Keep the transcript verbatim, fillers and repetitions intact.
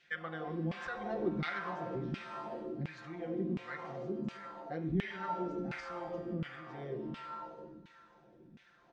And on one side, you have a guy who has a vision and he's doing everything for the right reasons. And here you have this excellent entrepreneur